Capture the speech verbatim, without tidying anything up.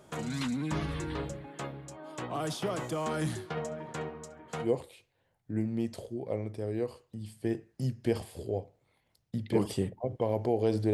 New York, le métro à l'intérieur, il fait hyper froid. Hyper Ok. froid par rapport au reste de